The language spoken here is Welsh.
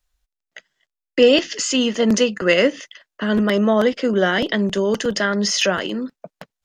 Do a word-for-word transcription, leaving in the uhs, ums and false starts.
Beth sydd yn digwydd pan mae moleciwlau yn dod o dan straen?